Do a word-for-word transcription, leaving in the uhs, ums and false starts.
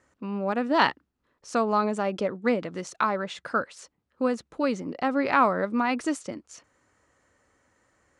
What of that? So long as I get rid of this Irish curse, who has poisoned every hour of my existence.